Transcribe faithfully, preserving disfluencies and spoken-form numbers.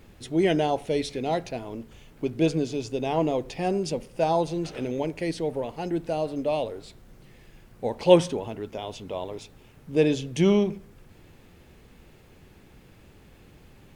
We are now faced in our town with businesses that now know tens of thousands, and in one case over one hundred thousand dollars, or close to one hundred thousand dollars, that is due